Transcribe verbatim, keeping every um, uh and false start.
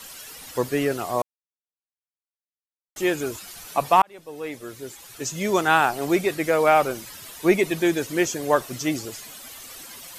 for being a is a body of believers. It's, it's you and I, and we get to go out and we get to do this mission work for Jesus.